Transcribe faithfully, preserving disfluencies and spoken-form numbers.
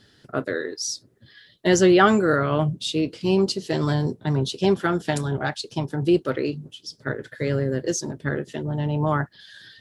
others. As a young girl, she came to Finland. I mean, she came from Finland, or actually came from Viipuri, which is a part of Karelia that isn't a part of Finland anymore.